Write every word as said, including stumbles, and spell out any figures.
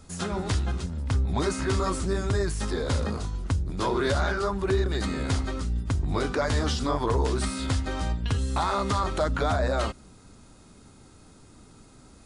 Мысли нас не вместе, но в реальном времени мы, конечно, врозь. А она такая.